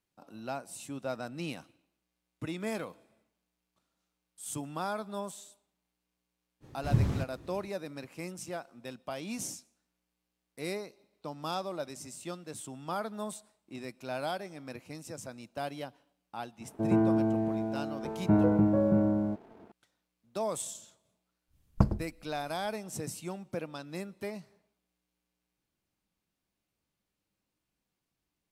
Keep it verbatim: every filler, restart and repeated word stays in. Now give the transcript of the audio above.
la ciudadanía. Primero, sumarnos a la declaratoria de emergencia del país. He tomado la decisión de sumarnos y declarar en emergencia sanitaria al Distrito Metropolitano de Quito. Dos, declarar en sesión permanente